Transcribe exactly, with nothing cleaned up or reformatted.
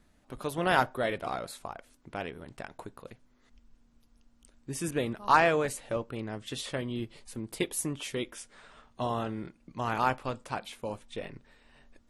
Because when I upgraded to i O S five, the battery went down quickly. This has been iOS Helping. I've just shown you some tips and tricks on my iPod Touch fourth gen.